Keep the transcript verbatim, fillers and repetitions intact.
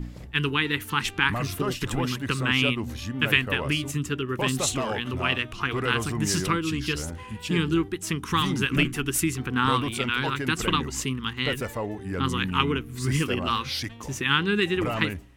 and the way they flash back and forth between like the main event that leads into the revenge story and the way they play with that. It's like this is totally just, you know, little bits and crumbs that lead to the season finale, you know, like that's what I was seeing in my head. I was like, I would have really loved to see. I know they did it with